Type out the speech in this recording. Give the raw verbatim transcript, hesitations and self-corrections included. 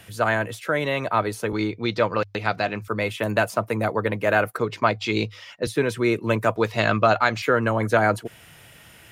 Zion is training. Obviously, we we don't really have that information. That's something that we're going to get out of Coach Mike G as soon as we link up with him. But I'm sure knowing Zion's